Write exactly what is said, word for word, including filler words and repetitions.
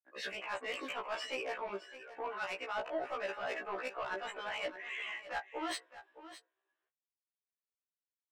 Sofie Carsten Nielsen kan godt se, at hun, hun har rigtig meget brug for Mette Frederiksen, hun kan ikke gå andre steder hen. Der